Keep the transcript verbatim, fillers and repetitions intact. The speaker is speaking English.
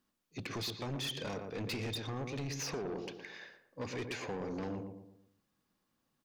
It was bunched up, and he had hardly thought of it for a long